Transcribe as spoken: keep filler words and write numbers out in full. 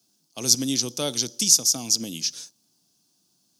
Ale zmeníš ho tak, že ty sa sám zmeníš.